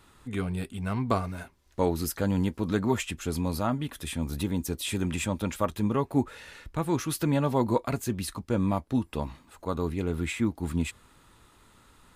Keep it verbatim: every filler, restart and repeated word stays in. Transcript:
regionie Inhambane. Po uzyskaniu niepodległości przez Mozambik w tysiąc dziewięćset siedemdziesiątym czwartym roku Paweł szósty mianował go arcybiskupem Maputo. Wkładał wiele wysiłków w